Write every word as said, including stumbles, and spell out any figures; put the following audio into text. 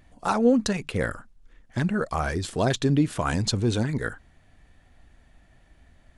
I won't take care." And her eyes flashed in defiance of his anger.